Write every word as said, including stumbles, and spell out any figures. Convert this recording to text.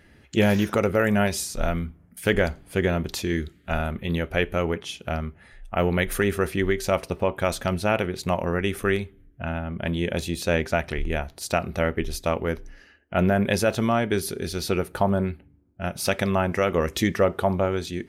Yeah, and you've got a very nice um, figure, figure number two um, in your paper, which um, I will make free for a few weeks after the podcast comes out if it's not already free. Um, and you, as you say, exactly, yeah, statin therapy to start with. And then ezetimibe is, is a sort of common uh, second line drug, or a two drug combo, as you